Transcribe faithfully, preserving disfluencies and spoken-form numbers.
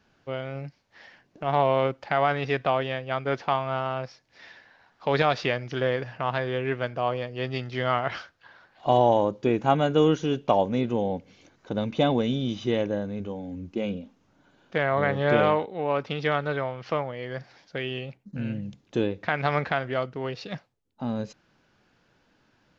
嗯，然后台湾的一些导演杨德昌啊、侯孝贤之类的，然后还有一些日本导演岩井俊二。哦，对，他们都是导那种可能偏文艺一些的那种电影。对，我感嗯，觉对，我挺喜欢那种氛围的，所以嗯，嗯，对，看他们看的比较多一些。嗯，